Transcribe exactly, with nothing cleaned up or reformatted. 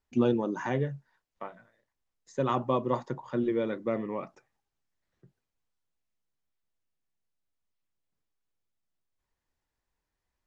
لاين ولا حاجة، ف- بس العب بقى براحتك وخلي بالك بقى من وقتك.